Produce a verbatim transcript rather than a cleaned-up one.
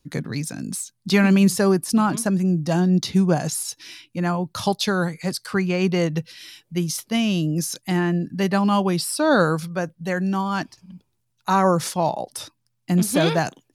good reasons. Do you know what I mean? So it's not mm-hmm. something done to us. You know, culture has created these things and they don't always serve, but they're not our fault. And mm-hmm. so that